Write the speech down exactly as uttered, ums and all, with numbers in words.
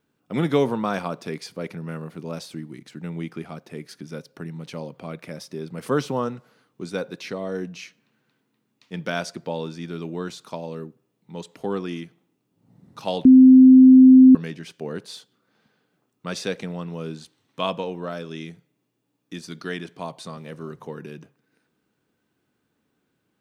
I'm going to go over my hot takes if I can remember for the last three weeks. We're doing weekly hot takes because that's pretty much all a podcast is. My first one was that the charge in basketball is either the worst call or most poorly called for major sports. My second one was Baba O'Riley is the greatest pop song ever recorded.